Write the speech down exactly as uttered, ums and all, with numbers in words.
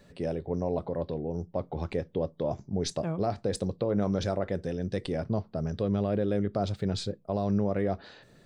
Eli kun nollakorot on ollut pakko hakea tuottoa muista Joo. lähteistä, mutta toinen on myös ihan rakenteellinen tekijä, että no, tämä meidän toimiala edelleen ylipäänsä finanssiala on nuori ja